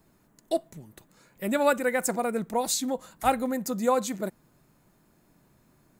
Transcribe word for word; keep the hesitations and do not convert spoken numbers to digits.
Oh, punto. E andiamo avanti ragazzi a parlare del prossimo argomento di oggi, perché